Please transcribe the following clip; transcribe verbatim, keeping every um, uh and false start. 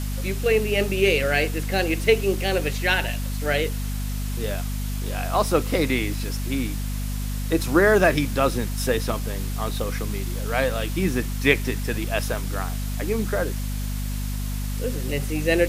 you play in the N B A, right? It's kind of, you're taking kind of a shot at us, right? Yeah, yeah. Also, K D is just he. It's rare that he doesn't say something on social media, right? Like he's addicted to the S M grind. I give him credit. Listen, it's, he's entertaining.